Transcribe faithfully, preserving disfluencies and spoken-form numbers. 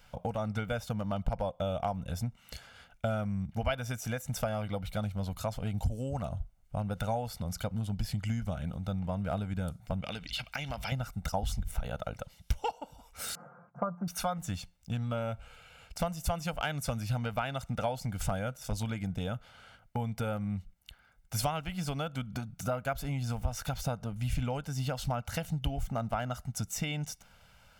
oder an Silvester mit meinem Papa äh, Abendessen. Ähm, wobei das jetzt die letzten zwei Jahre, glaube ich, gar nicht mal so krass war. Wegen Corona waren wir draußen und es gab nur so ein bisschen Glühwein und dann waren wir alle wieder, waren wir alle, ich habe einmal Weihnachten draußen gefeiert, Alter. zwanzig zwanzig. Im äh, zwanzig zwanzig auf einundzwanzig haben wir Weihnachten draußen gefeiert. Das war so legendär. Und ähm, das war halt wirklich so, ne? Du, du, da gab es irgendwie so, was gab's da, wie viele Leute sich aufs Mal treffen durften an Weihnachten zu zehnt.